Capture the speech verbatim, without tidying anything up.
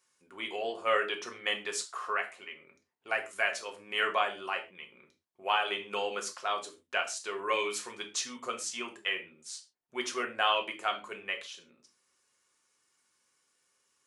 and we all heard a tremendous crackling, like that of nearby lightning, while enormous clouds of dust arose from the two concealed ends, which were now become connections.